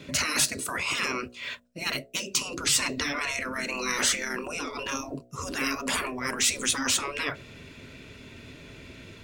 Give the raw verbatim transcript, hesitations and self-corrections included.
fantastic for him. They had an eighteen percent Dominator rating last year, and we all know who the Alabama wide receivers are, so I'm not